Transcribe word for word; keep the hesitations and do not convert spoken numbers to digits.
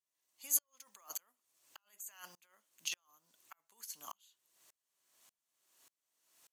His older brother, Alexander, John, are both not.